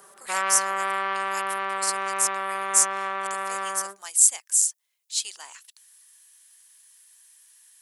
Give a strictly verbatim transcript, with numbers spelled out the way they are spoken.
Perhaps, however, you write from personal experience of the failings of my sex. She laughed.